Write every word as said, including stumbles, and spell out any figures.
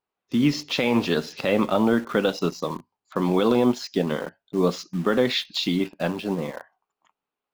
These changes came under criticism from William Skinner, who was British chief engineer.